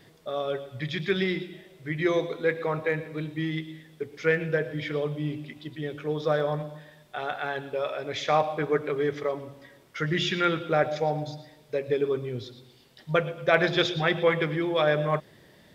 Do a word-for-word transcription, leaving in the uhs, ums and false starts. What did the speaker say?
uh, digitally video-led content will be the trend that we should all be keeping a close eye on, uh, and, uh, and a sharp pivot away from traditional platforms that deliver news. But that is just my point of view. I am not